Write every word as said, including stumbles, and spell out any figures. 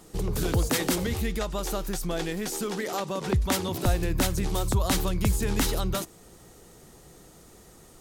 Und ey, du mickriger Bastard ist meine History, aber blickt man auf deine, dann sieht man zu Anfang ging's dir nicht anders.